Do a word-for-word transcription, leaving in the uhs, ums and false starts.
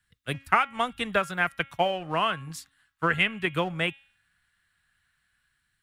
Like, Todd Monken doesn't have to call runs for him to go make